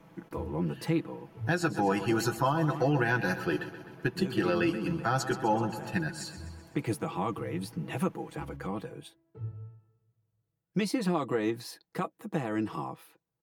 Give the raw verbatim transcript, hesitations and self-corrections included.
Ball on the table. As a boy, he was a fine all-round athlete, particularly in basketball and tennis. Because the Hargraves never bought avocados. Missus Hargraves cut the pear in half